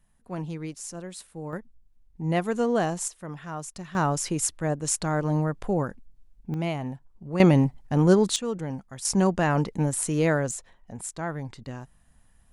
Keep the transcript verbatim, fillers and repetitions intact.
When he reached Sutter's Fort, nevertheless, from house to house he spread the startling report. Men, women, and little children are snowbound in the Sierras and starving to death.